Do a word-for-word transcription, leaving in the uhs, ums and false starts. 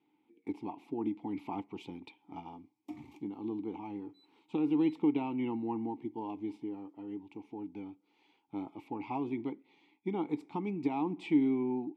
it's about forty point five percent, um, you know, a little bit higher. So as the rates go down, you know, more and more people obviously are, are able to afford the uh, afford housing. But, you know, it's coming down to